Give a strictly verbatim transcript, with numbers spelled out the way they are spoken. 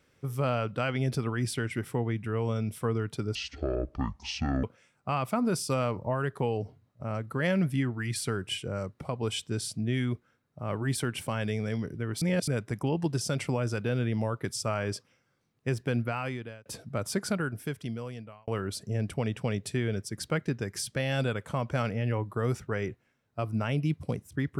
Uh, diving into the research before we drill in further to this topic. So I uh, found this uh, article, uh, Grandview Research uh, published this new uh, research finding. They, they were saying that the global decentralized identity market size has been valued at about six hundred fifty million dollars in twenty twenty-two, and it's expected to expand at a compound annual growth rate of ninety point three percent